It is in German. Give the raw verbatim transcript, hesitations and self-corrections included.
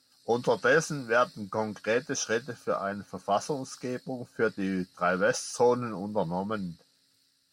Unterdessen werden konkrete Schritte für eine Verfassungsgebung für die drei Westzonen unternommen.